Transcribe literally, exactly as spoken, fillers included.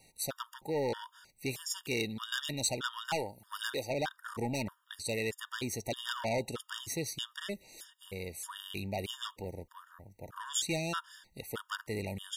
Tampoco, fíjense que no nos hablamos, nos habla rumano, la historia de este país está ligada a otros países siempre, eh, fue invadido por, por, por Rusia, eh, fue parte de la Unión